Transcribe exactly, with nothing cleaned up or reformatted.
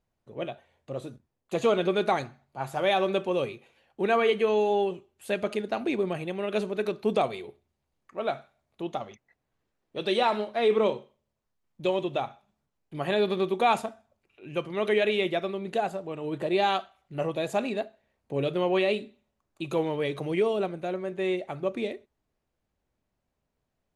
Digo, ¿verdad? Pero, se- chachones, ¿dónde están? Para saber a dónde puedo ir. Una vez yo sepa quiénes están vivos, imaginemos en el caso hipotético, tú estás vivo, ¿verdad? Tú estás vivo. Yo te llamo, hey, bro, ¿dónde tú estás? Imagínate tú en tu casa. Lo primero que yo haría, ya estando en mi casa, bueno, ubicaría una ruta de salida, por donde me voy a ir. Y como, ve- como yo, lamentablemente, ando a pie,